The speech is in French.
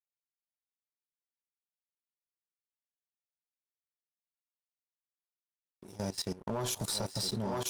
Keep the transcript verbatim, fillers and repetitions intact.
Ouais, c'est, moi, je trouve ça fascinant. Moi, je